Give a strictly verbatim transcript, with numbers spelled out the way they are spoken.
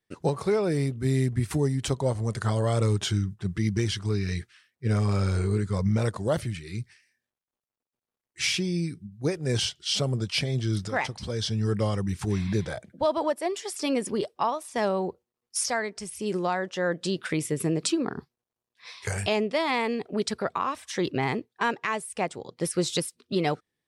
Well, clearly, be, before you took off and went to Colorado to to be basically a, you know, a, what do you call it, medical refugee, she witnessed some of the changes that Correct. Took place in your daughter before you did that. Well, but what's interesting is we also started to see larger decreases in the tumor. Okay. And then we took her off treatment um, as scheduled. This was just, you know,